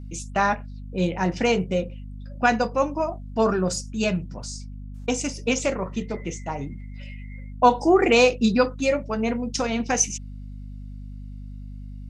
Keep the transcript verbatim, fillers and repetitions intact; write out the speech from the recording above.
está eh, al frente, cuando pongo por los tiempos, ese, ese rojito que está ahí, ocurre, y yo quiero poner mucho énfasis